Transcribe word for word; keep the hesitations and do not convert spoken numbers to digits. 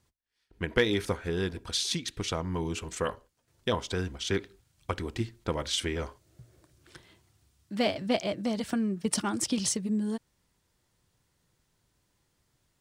Men bagefter havde jeg det præcis på samme måde som før. Jeg var stadig mig selv, og det var det, der var det svære. Hvad, hvad, hvad er det for en veteranskikkelse, vi møder?